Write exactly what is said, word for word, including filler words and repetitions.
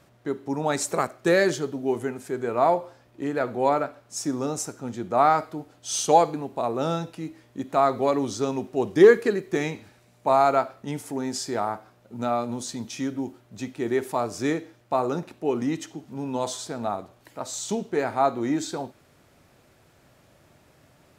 por uma estratégia do governo federal, ele agora se lança candidato, sobe no palanque e está agora usando o poder que ele tem para influenciar na, no sentido de querer fazer palanque político no nosso Senado. Está super errado isso, é um